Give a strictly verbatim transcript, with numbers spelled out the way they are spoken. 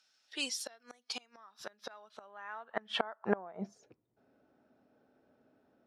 piece suddenly came off and fell with a loud and sharp noise.